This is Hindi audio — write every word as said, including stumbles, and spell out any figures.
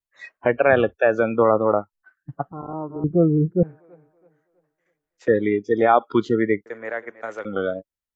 हट रहा है लगता है जन थोड़ा थोड़ा। हाँ बिल्कुल बिल्कुल। चलिए चलिए आप पूछे भी, देखते हैं मेरा कितना जंग लगा है।